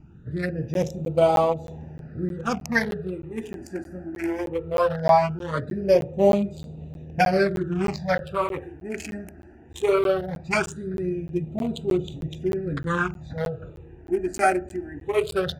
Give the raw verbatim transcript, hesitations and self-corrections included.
Again, adjusted the valves. We upgraded the ignition system to be a little bit more reliable. I do have points. However, there is electronic ignition. So testing the, the points was extremely burnt. So we decided to replace those